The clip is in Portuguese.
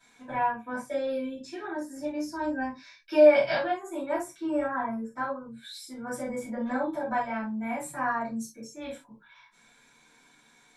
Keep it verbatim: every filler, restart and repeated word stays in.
Pra você ir tirando essas emissões, né. Porque eu penso assim, mesmo que, ah, tal se você decida não trabalhar nessa área em específico